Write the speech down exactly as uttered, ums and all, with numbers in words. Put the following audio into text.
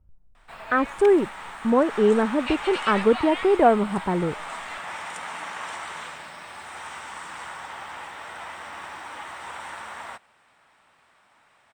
আচৰিত, মই এই মাহত দেখোন আগতীয়াকৈ দৰমহা পালোঁ।